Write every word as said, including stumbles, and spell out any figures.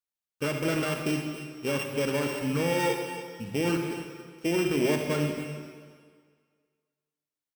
problematic was there was no bolt pulled open